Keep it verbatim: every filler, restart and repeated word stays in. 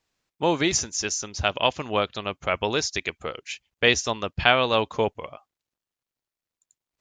More recent systems have often worked on a probabilistic approach, based on the parallel corpora.